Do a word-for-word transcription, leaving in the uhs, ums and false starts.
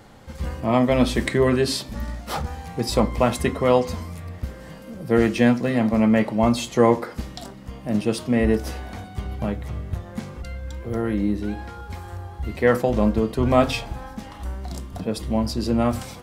I'm gonna secure this with some plastic weld very gently. I'm gonna make one stroke and just made it like very easy. Be careful, don't do too much. Just once is enough.